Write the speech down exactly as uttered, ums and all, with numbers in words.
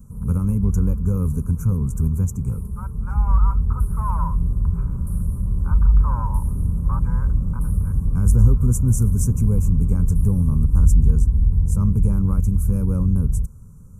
but unable to let go of the controls to investigate. But now on control. On control. Roger, understood. As the hopelessness of the situation began to dawn on the passengers, some began writing farewell notes.